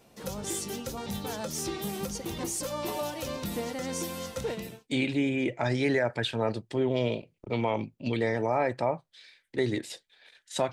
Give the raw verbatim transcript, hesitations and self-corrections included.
Ele, aí ele é apaixonado por, um, por uma mulher lá e tal. Beleza. Só